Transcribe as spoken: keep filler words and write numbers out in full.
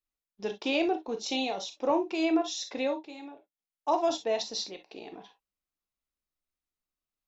Der keamer koe tsjinje as sprongkeamer, skriuwkeamer of as bêste sliepkeamer.